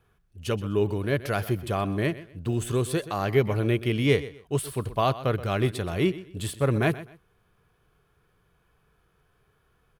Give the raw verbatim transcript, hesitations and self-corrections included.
جب لوگوں نے ٹریفک جام میں دوسروں سے آگے بڑھنے کے لیے اس فٹ پاتھ پر گاڑی چلائی جس پر میں